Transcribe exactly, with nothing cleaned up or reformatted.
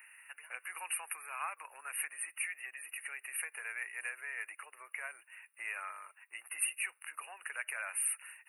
La plus grande chanteuse arabe, on a fait des études, il y a des études qui ont été faites, elle avait, elle avait des cordes vocales et, un, et une tessiture plus grande que la calasse.